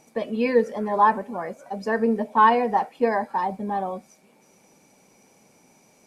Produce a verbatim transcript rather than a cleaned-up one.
spent years in their laboratories observing the fire that purified the metals.